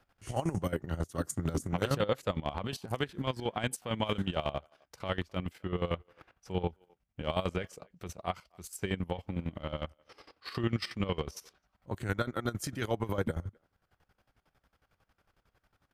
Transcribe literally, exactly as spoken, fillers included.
Pornobalken hast wachsen lassen. Habe ja? ich ja öfter mal. Habe ich, hab ich immer so ein, zwei Mal im Jahr. Trage ich dann für so ja sechs bis acht bis zehn Wochen äh, schön Schnörres. Okay, dann, dann zieht die Raupe weiter.